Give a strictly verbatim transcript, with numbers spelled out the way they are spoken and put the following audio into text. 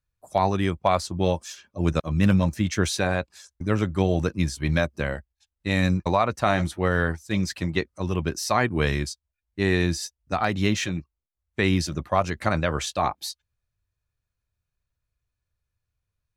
quality as possible with a minimum feature set. There's a goal that needs to be met there. And a lot of times where things can get a little bit sideways is the ideation phase of the project kind of never stops.